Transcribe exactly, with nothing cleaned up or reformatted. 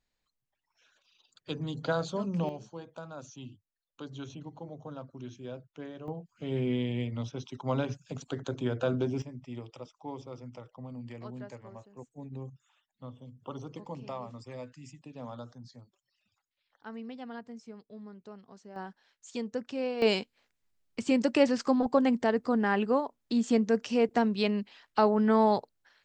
En mi caso Ok. no fue tan así. Pues yo sigo como con la curiosidad, pero eh, no sé, estoy como a la ex- expectativa tal vez de sentir otras cosas, entrar como en un diálogo Otras interno más cosas. profundo, no sé. Por eso te Ok. contaba, no sé, a ti sí te llama la atención. A mí me llama la atención un montón. O sea, siento que siento que eso es como conectar con algo y siento que también a uno